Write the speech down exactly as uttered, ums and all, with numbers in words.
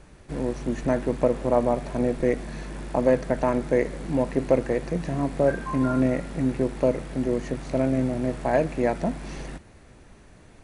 वो सूचना के ऊपर खुराबार थाने पे अवैध कटान पे मौके पर गए थे, जहां पर इन्होंने इनके ऊपर जो शिवसरण ने इन्होंने फायर किया था।